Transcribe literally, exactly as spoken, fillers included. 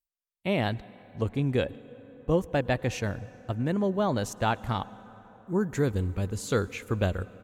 and Looking Good, both by Becca Schern of minimal wellness dot com. We're driven by the search for better.